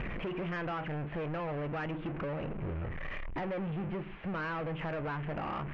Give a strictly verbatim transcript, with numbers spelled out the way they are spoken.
take your hand off and say, no, like, why do you keep going? Yeah. And then he just smiled and tried to laugh it off.